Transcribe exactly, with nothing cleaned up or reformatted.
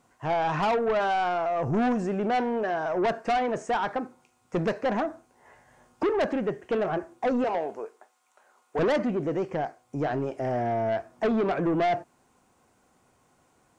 هاو هوز لمن وات تايم الساعة كم؟ تتذكرها؟ كل ما تريد تتكلم عن أي موضوع ولا توجد لديك يعني أي معلومات